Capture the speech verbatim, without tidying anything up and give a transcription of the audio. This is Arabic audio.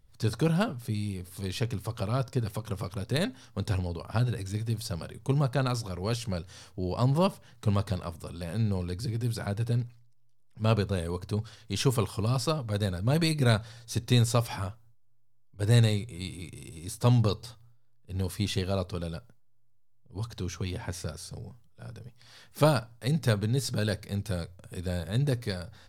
تذكرها في في شكل فقرات كده، فقرة فقرتين وانتهى الموضوع. هذا الاكزيكتيف سمري. كل ما كان أصغر وأشمل وأنظف كل ما كان أفضل، لأنه الاكزيكتيفز عادة ما بيضيع وقته، يشوف الخلاصة بعدين ما بيقرأ ستين صفحة بعدين يستنبط إنه في شيء غلط ولا لا. وقته شوية حساس هو الآدمي. فأنت بالنسبة لك أنت إذا عندك